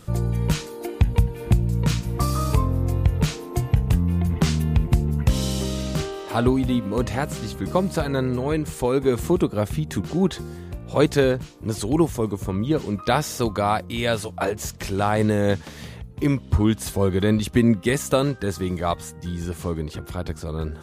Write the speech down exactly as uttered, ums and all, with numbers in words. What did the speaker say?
Hallo ihr Lieben und herzlich willkommen zu einer neuen Folge Fotografie tut gut. Heute eine Solo-Folge von mir und das sogar eher so als kleine Impulsfolge, denn ich bin gestern, deswegen gab es diese Folge nicht am Freitag, sondern